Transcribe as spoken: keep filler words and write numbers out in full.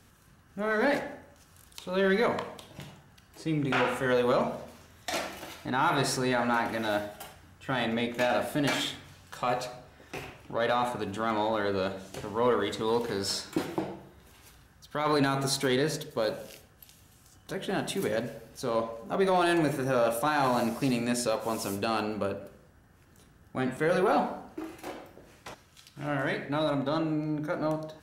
Alright, so there we go. Seemed to go fairly well. And obviously I'm not going to try and make that a finish cut right off of the Dremel or the, the rotary tool, because it's probably not the straightest, but it's actually not too bad. So I'll be going in with the file and cleaning this up once I'm done, but went fairly well. Alright, now that I'm done cutting out